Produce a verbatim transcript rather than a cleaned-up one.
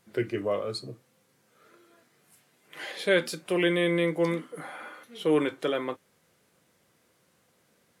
Tykivalaisena. Se, että se tuli niin, niin kuin suunnittelematta.